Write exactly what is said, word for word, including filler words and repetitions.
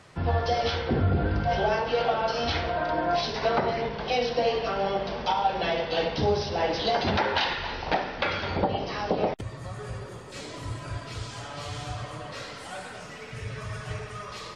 All day, so I get all in. She going and stay on all night like torchlights. Let me out here.